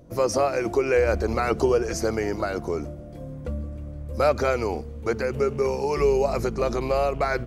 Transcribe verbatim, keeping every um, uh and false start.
فصائل كليات مع القوى الإسلامية مع الكل. ما كانوا بيقولوا وقف إطلاق النار بعد